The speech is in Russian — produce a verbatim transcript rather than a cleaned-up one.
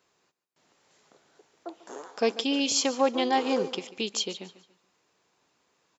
какие сегодня новинки в питере